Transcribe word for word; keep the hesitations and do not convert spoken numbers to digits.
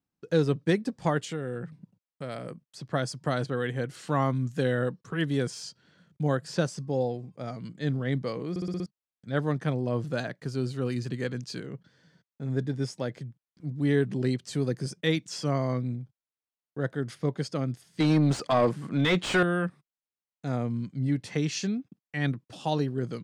it was a big departure, uh, surprise, surprise, by Radiohead from their previous, more accessible um, In Rainbows. And everyone kind of loved that because it was really easy to get into. And they did this like weird leap to like this eight song record focused on themes of nature, um, mutation, and polyrhythm.